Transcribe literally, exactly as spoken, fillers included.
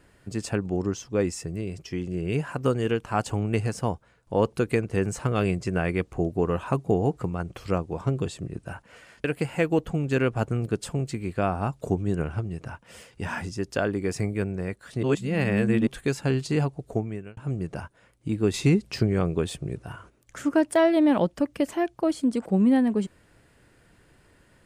이제 잘 모를 수가 있으니 주인이 하던 일을 다 정리해서 어떻게 된 상황인지 나에게 보고를 하고 그만두라고 한 것입니다. 이렇게 해고 통지를 받은 그 청지기가 고민을 합니다. 야, 이제 잘리게 생겼네. 큰일이네. 내일 어떻게 살지 하고 고민을 합니다. 이것이 중요한 것입니다. 그가 잘리면 어떻게 살 것인지 고민하는 것이